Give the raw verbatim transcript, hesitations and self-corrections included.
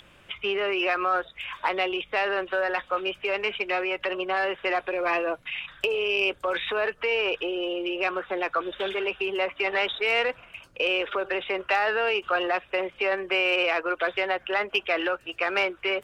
sido, digamos, analizado en todas las comisiones y no había terminado de ser aprobado. Eh, por suerte, eh, digamos, en la Comisión de Legislación ayer eh, fue presentado y con la abstención de Agrupación Atlántica, lógicamente,